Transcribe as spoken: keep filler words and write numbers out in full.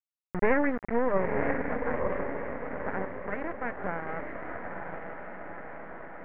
Very good. I played at my job.